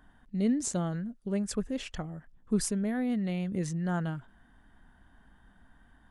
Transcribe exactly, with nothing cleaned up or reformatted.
Ninsun links with Ishtar, whose Sumerian name is Nana.